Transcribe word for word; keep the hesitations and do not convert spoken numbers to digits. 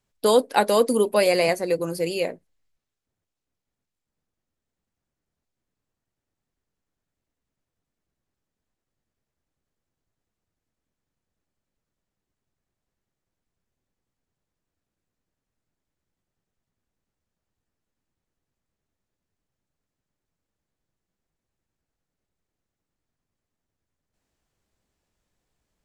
Todo, a todo tu grupo ya le haya salido conocería.